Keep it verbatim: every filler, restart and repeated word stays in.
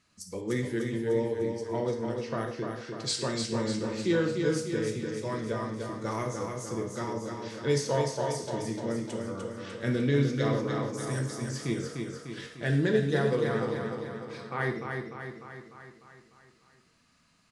His belief in evil, he's always been attracted to strange women. But here, this day, he's going down to Gaza, the city of Gaza, and he saw a prostitute. He went to her, and the news got around, Samson's here. And many gathered around, hiding.